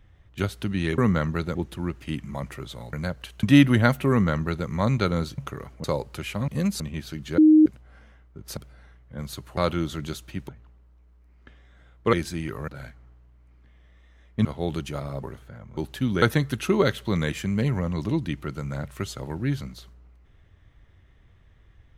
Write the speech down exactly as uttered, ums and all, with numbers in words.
just to be able to remember that to repeat mantras all inept. Indeed, we have to remember that Mandana's insult to Shankara. Instant, he suggested that some and sadhus are just people, but lazy or day. In to hold a job or a family. Well, too late. I think the true explanation may run a little deeper than that for several reasons.